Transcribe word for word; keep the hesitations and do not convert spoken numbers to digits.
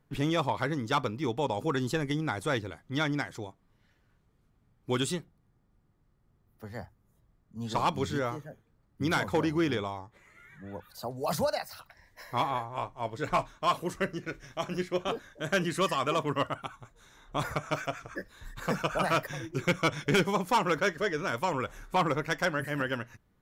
视频也好，还是你家本地有报道，或者你现在给你奶拽下来，你让你奶说，我就信。不是，你啥不是啊？你奶扣立柜里了？我我说的，操！啊啊啊啊！不是啊啊！胡说你啊！你说你说咋的了，胡说？啊！放放出来，快快给他奶放出来，放出来，开开门，开门，开门。